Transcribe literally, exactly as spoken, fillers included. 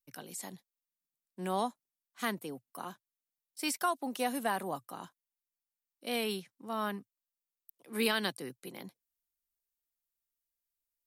poikalisän. No, hän tiukkaa. Siis kaupunkia hyvää ruokaa. Ei, vaan Rihanna-tyyppinen.